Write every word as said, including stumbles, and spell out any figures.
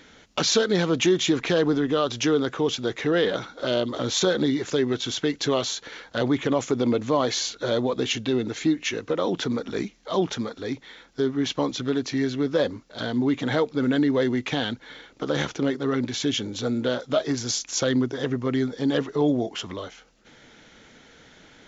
I certainly have a duty of care with regard to during the course of their career, um, and certainly if they were to speak to us, uh, we can offer them advice uh, what they should do in the future. But ultimately, ultimately, the responsibility is with them. Um, we can help them in any way we can, but they have to make their own decisions, and uh, that is the same with everybody in, in every, all walks of life.